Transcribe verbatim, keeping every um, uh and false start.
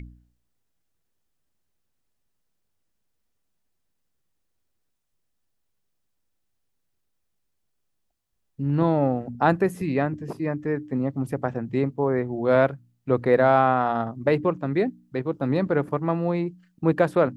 No, antes sí, antes sí, antes tenía como ese pasatiempo de jugar lo que era béisbol también, béisbol también, pero de forma muy, muy casual.